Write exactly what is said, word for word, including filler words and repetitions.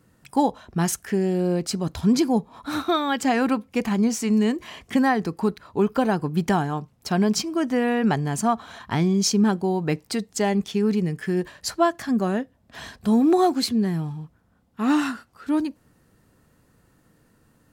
마스크 집어 던지고 자유롭게 다닐 수 있는 그날도 곧 올 거라고 믿어요. 저는 친구들 만나서 안심하고 맥주잔 기울이는 그 소박한 걸 너무 하고 싶네요. 아, 그러니